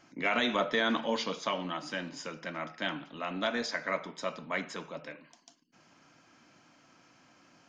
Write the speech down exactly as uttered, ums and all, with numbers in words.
Garai batean oso ezaguna zen zelten artean, landare sakratutzat baitzeukaten.